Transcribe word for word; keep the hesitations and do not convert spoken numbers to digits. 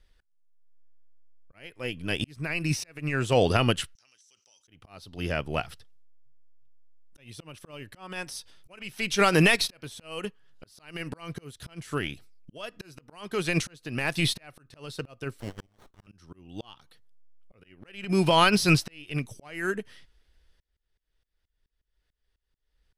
Right? Like, he's ninety-seven years old. How much, how much football could he possibly have left? Thank you so much for all your comments. Want to be featured on the next episode, Assignment Broncos Country. What does the Broncos' interest in Matthew Stafford tell us about their feelings on Drew Lock? Are they ready to move on since they inquired